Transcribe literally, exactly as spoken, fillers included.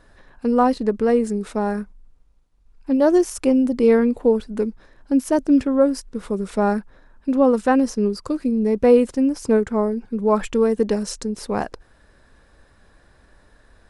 and lighted a blazing fire. And others skinned the deer and quartered them, and set them to roast before the fire, and while the venison was cooking they bathed in the snow-torrent and washed away the dust and sweat.